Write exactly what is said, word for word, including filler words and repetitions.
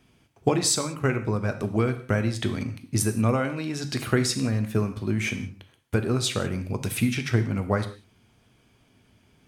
What is so incredible about the work Brad is doing is that not only is it decreasing landfill and pollution, but illustrating what the future treatment of waste